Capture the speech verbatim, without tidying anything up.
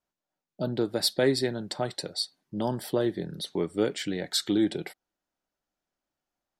Under Vespasian and Titus, non-Flavians were virtually excluded.